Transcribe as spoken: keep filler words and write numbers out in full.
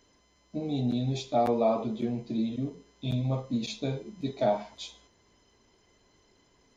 Um menino está ao lado de um trilho em uma pista de kart.